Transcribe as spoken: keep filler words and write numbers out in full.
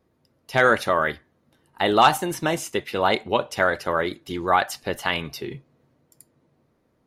Territory: A license may stipulate what territory the rights pertain to.